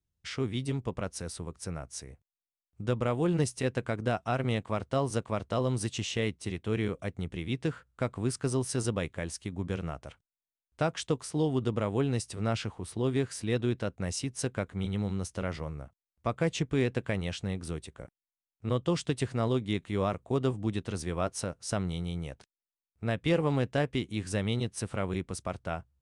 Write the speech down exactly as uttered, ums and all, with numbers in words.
Что видим по процессу вакцинации. Добровольность – это когда армия квартал за кварталом зачищает территорию от непривитых, как высказался забайкальский губернатор. Так что, к слову, добровольность в наших условиях следует относиться как минимум настороженно. Пока чипы – это, конечно, экзотика. Но то, что технология ку ар-кодов будет развиваться, сомнений нет. На первом этапе их заменят цифровые паспорта,